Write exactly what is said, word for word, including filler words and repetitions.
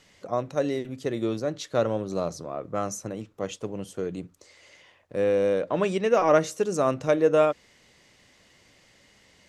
Antalya'yı bir kere gözden çıkarmamız lazım abi. Ben sana ilk başta bunu söyleyeyim. Ee, ama yine de araştırırız. Antalya'da